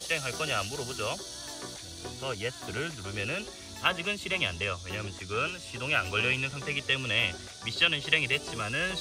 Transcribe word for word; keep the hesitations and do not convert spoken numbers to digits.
실행할 거냐 물어보죠. 그래서 yes를 누르면은 아직은 실행이 안 돼요. 왜냐하면 지금 시동이 안 걸려 있는 상태이기 때문에 미션은 실행이 됐지만은